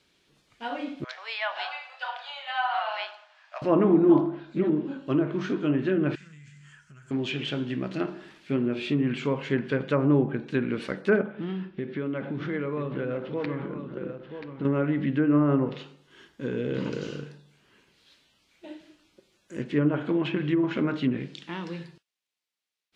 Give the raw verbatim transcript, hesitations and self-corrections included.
Ah oui. Oui, ah oui. Ah oui, vous dormiez là. Ah oui. Enfin, nous, nous, nous, on a couché quand on était, on a fini. On a commencé le samedi matin, puis on a fini le soir chez le père Tarnot, qui était le facteur, mm. et puis on a couché là-bas à trois dans, dans un lit, puis deux dans un autre. Euh, et puis on a recommencé le dimanche la matinée. Ah oui.